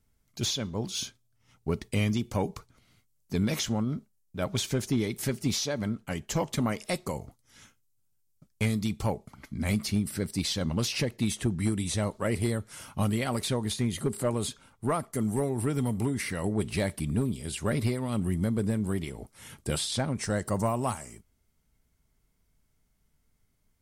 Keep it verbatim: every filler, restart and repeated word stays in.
the Symbols with Andy Pope. The next one, that was fifty-eight. fifty-seven, I Talk to My Echo, Andy Pope, nineteen fifty-seven. Let's check these two beauties out right here on the Alex Augustine's Goodfellas Rock and Roll Rhythm and Blues Show with Jackie Nunez right here on Remember Then Radio, the soundtrack of our lives.